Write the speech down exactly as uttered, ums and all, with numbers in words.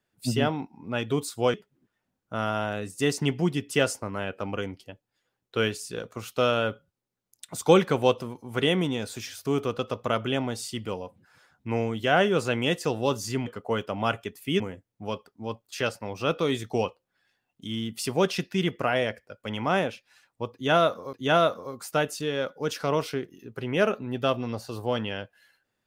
Всем mm-hmm. найдут свой. А, здесь не будет тесно на этом рынке. То есть, потому что сколько вот времени существует вот эта проблема сибилов. Ну, я ее заметил вот зимой какой-то маркет-фит, вот, вот честно, уже, то есть год. И всего четыре проекта, понимаешь? Вот я, я, кстати, очень хороший пример недавно на созвоне